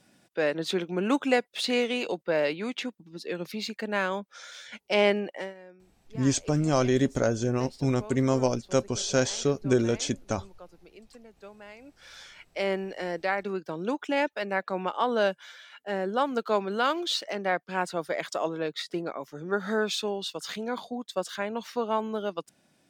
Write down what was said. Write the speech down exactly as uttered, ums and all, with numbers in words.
Uh, natuurlijk mijn Looklab-serie op uh, YouTube, op het Eurovisie-kanaal. En, um, ja, Gli spagnoli ripresero una prima volta possesso della città. En uh, daar doe ik dan Looklab en daar komen alle uh, landen komen langs en daar praten we over echt de allerleukste dingen over hun rehearsals. Wat ging er goed? Wat ga je nog veranderen? Wat